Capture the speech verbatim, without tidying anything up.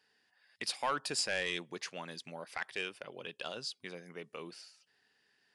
It's hard to say which one is more effective at what it does, because I think they both